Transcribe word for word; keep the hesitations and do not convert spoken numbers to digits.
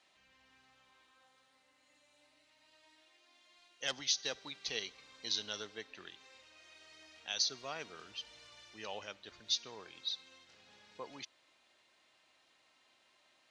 Every step we take is another victory. As survivors, we all have different stories, but we